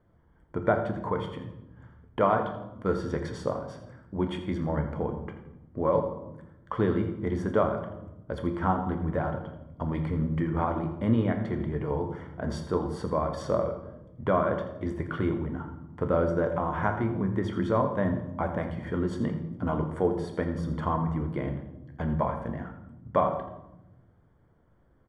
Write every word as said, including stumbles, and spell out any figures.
But back to the question, diet versus exercise, which is more important? Well, clearly it is the diet, as we can't live without it, and we can do hardly any activity at all and still survive. So, diet is the clear winner. For those that are happy with this result, then I thank you for listening, and I look forward to spending some time with you again, and bye for now. But